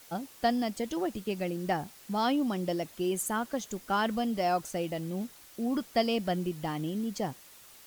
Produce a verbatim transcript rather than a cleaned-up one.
ತನ್ನ ಚಟುವಟಿಕೆಗಳಿಂದ ವಾಯುಮಂಡಲಕ್ಕೆ ಸಾಕಷ್ಟು ಕಾರ್ಬನ್ ಡೈಆಕ್ಸೈಡನ್ನು ಊಡುತ್ತಲೇ ಬಂದಿದ್ದಾನೆ ನಿಜ.